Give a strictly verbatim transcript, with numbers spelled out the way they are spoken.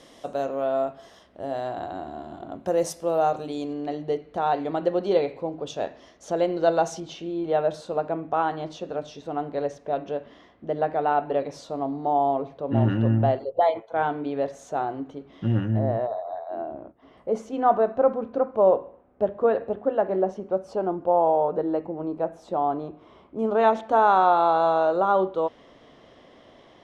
per, eh, per esplorarli nel dettaglio, ma devo dire che comunque c'è, salendo dalla Sicilia verso la Campania, eccetera, ci sono anche le spiagge della Calabria che sono molto molto Mm, belle da entrambi i versanti. mm, Eh, e sì, no, per- però purtroppo per, que- per quella che è la situazione un po' delle comunicazioni, in realtà l'auto